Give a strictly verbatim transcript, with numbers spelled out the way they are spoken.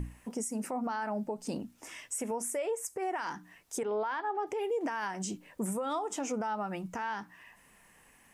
que se informaram um pouquinho. Se você esperar que lá na maternidade vão te ajudar a amamentar,